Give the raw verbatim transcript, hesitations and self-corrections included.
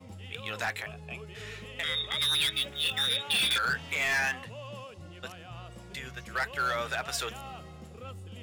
you know, that kind of thing. And sure, and let's do the director of episode